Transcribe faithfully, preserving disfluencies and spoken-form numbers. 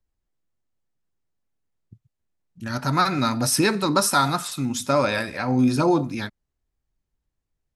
يعني اتمنى بس يفضل بس على نفس المستوى يعني او يزود يعني.